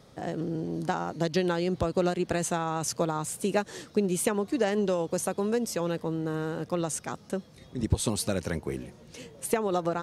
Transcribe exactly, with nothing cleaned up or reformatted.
Da, da gennaio in poi con la ripresa scolastica, quindi stiamo chiudendo questa convenzione con, con la S C A T. Quindi possono stare tranquilli. Stiamo lavorando.